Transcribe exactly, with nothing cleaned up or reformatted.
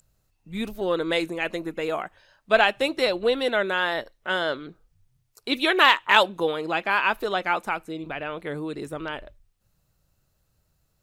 beautiful and amazing. I think that they are. But I think that women are not, um, if you're not outgoing, like I, I feel like I'll talk to anybody. I don't care who it is. I'm not